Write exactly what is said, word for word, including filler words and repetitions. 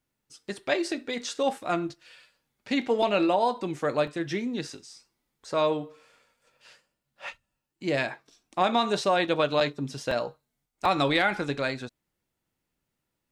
It's basic bitch stuff, and people want to laud them for it like they're geniuses. So, yeah, I'm on the side of I'd like them to sell. Oh no, we aren't at the Glazers.